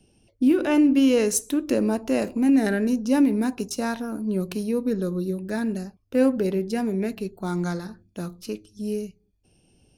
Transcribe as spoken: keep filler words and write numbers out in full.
U N B S tute matek me neno ni jami ma kicato nyo kiyubo i lobo Uganda pe obedo jami me kikwangala dok cik ye.